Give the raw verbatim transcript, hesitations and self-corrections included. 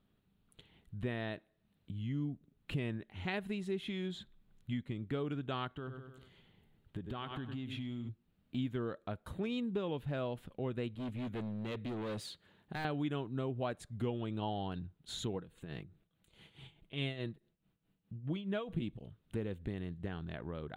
that you can have these issues. You can go to the doctor. The doctor gives you either a clean bill of health or they give you the nebulous, ah, we don't know what's going on sort of thing. And we know people that have been in, down that road.